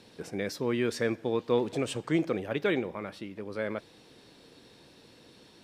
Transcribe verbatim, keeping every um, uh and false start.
ですね、そういう先方とうちの職員とのやり取りのお話でございます。